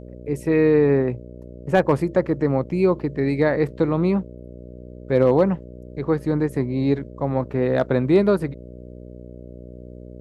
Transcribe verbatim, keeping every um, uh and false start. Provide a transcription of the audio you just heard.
ese, esa cosita que te motive, que te diga esto es lo mío. Pero bueno, es cuestión de seguir como que aprendiendo, seguir